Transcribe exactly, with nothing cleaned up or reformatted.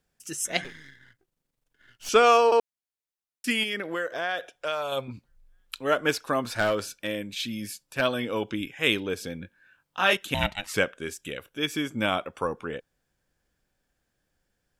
to say. So, scene we're at um we're at Miss Crump's house, and she's telling Opie, "Hey, listen, I can't accept this gift. This is not appropriate."